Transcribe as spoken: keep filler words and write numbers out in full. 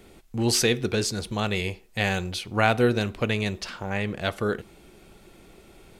will save the business money. And rather than putting in time, effort,